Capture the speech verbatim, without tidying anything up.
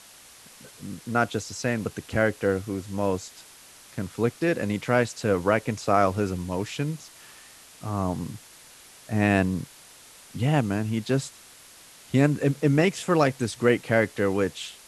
not just the same, but the character who's most conflicted, and he tries to reconcile his emotions. Um, and yeah, man, he just, he, end, it, it makes for like this great character, which